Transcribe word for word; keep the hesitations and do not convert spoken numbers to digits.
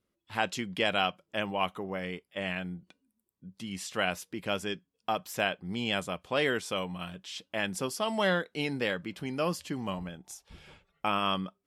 had to get up and walk away and de-stress because it upset me as a player so much. And so somewhere in there between those two moments, um,